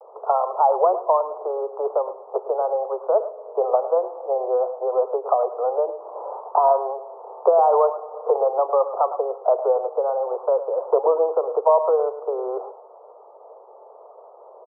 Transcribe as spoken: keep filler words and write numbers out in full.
Um, I went on to do some machine learning research in London, in the University College London, and there I worked in a number of companies as a machine learning researcher. So moving from developer to